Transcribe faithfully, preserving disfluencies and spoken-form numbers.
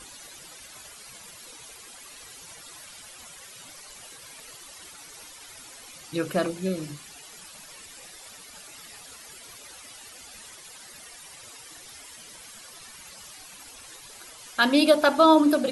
Eu quero ver. Amiga, tá bom, muito obrigada.